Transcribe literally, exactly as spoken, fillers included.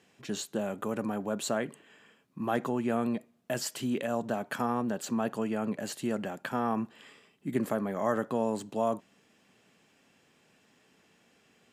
just uh, go to my website, michael young s t l dot com. That's michael young s t l dot com. You can find my articles, blog.